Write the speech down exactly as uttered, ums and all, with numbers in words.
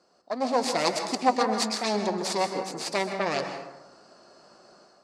On the hillside, keep your guns trained on the circuits and stand by.